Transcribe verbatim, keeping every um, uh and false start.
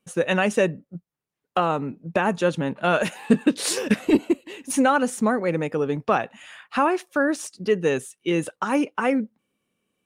And I said, um, bad judgment. Uh, it's not a smart way to make a living. But how I first did this is I, I